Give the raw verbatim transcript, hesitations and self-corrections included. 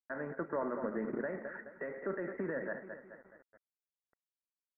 Having तो problem हो जाएगी, राइट। टेक्स्ट तो टेक्स्ट ही रहता है,